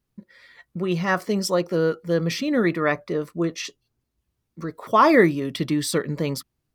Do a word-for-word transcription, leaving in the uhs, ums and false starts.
we have things like the the machinery directive, which require you to do certain things.